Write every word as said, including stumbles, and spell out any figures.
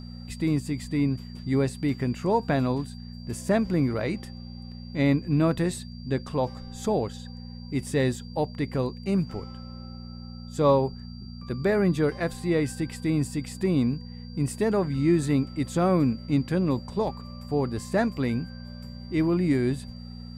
sixteen sixteen U S B control panels, the sampling rate, and notice the clock source. It says optical input. So the Behringer F C A sixteen sixteen, instead of using its own internal clock for the sampling, it will use